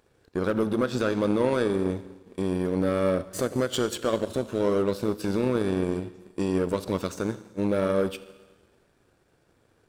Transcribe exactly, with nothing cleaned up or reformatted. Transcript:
Les vrais blocs de matchs, ils arrivent maintenant et, et on a cinq matchs super importants pour lancer notre saison et, et voir ce qu'on va faire cette année. On a